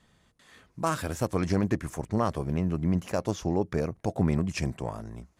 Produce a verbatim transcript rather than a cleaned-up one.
Bach era stato leggermente più fortunato, venendo dimenticato solo per poco meno di cento anni.